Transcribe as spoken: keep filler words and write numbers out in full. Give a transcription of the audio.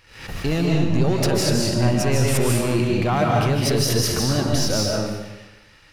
In the Old Testament, in Isaiah forty-eight, God gives us this glimpse of